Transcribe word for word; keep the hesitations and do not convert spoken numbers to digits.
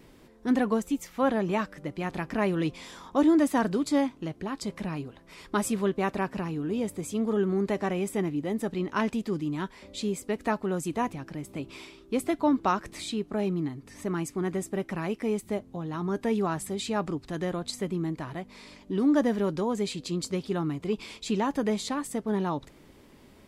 Îndrăgostiți fără leac de Piatra Craiului. Oriunde s-ar duce, le place Craiul. Masivul Piatra Craiului este singurul munte care iese în evidență prin altitudinea și spectaculozitatea crestei. Este compact și proeminent. Se mai spune despre Crai că este o lamă tăioasă și abruptă de roci sedimentare, lungă de vreo douăzeci și cinci de kilometri și lată de șase până la opt.